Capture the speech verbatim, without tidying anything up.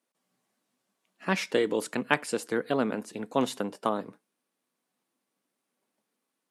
Hash tables can access their elements in constant time.